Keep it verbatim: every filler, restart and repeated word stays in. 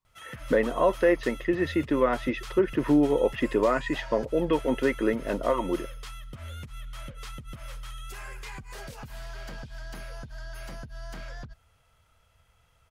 Bijna altijd zijn crisissituaties terug te voeren op situaties van onderontwikkeling en armoede.